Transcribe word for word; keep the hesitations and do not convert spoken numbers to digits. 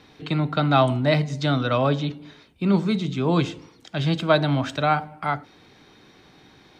Aqui no canal Nerds de Android, e no vídeo de hoje a gente vai demonstrar a